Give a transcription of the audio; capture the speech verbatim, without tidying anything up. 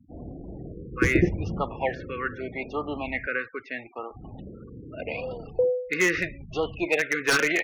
भाई इसका horse power जो भी जो भी मैंने करा इसको चेंज करो। अरे ये जज की तरह क्यों जा रही है?